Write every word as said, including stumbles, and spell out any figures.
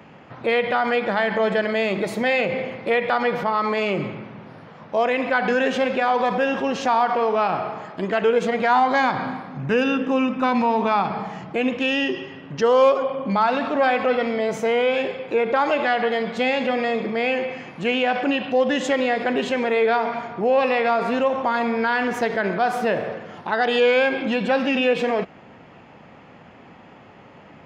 Atomic hydrogen में, किसमें? Atomic form में। और इनका ड्यूरेशन क्या होगा? बिल्कुल शॉर्ट होगा। इनका ड्यूरेशन क्या होगा? बिल्कुल कम होगा। इनकी जो मॉलिक्यूलर हाइड्रोजन में से एटॉमिक हाइड्रोजन चेंज होने में जो ये अपनी पोजीशन या कंडीशन में रहेगा वो लेगा ज़ीरो पॉइंट नाइन सेकंड बस। अगर ये ये जल्दी रिएक्शन हो